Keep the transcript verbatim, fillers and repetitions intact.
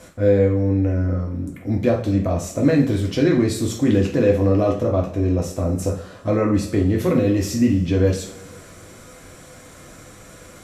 eh, un, un piatto di pasta. Mentre succede questo, squilla il telefono dall'altra parte della stanza. Allora lui spegne i fornelli e si dirige verso